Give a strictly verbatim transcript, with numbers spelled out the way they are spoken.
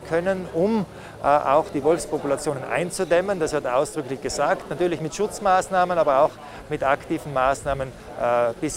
können, um äh, auch die Wolfspopulationen einzudämmen. Das wird ausdrücklich gesagt, natürlich mit Schutzmaßnahmen, aber auch mit aktiven Maßnahmen äh, bis